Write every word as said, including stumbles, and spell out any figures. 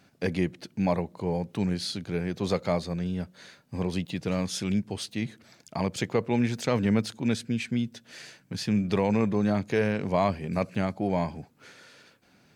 Egypt, Maroko, Tunis, kde je to zakázaný a hrozí ti teda silný postih. Ale překvapilo mě, že třeba v Německu nesmíš mít, myslím, dron do nějaké váhy, nad nějakou váhu.